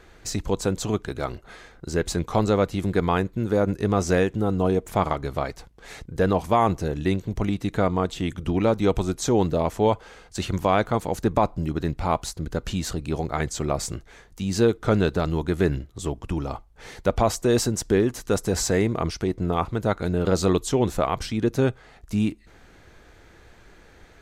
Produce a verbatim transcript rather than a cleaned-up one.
dreißig Prozent zurückgegangen. Selbst in konservativen Gemeinden werden immer seltener neue Pfarrer geweiht. Dennoch warnte linken Politiker Maciej Gdula die Opposition davor, sich im Wahlkampf auf Debatten über den Papst mit der PiS-Regierung einzulassen. Diese könne da nur gewinnen, so Gdula. Da passte es ins Bild, dass der Sejm am späten Nachmittag eine Resolution verabschiedete, die